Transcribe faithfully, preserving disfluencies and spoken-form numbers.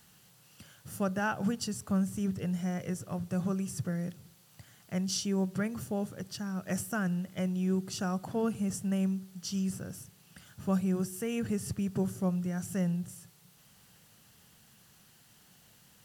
For that which is conceived in her is of the Holy Spirit. And she will bring forth a child, a son, and you shall call his name Jesus, for he will save his people from their sins.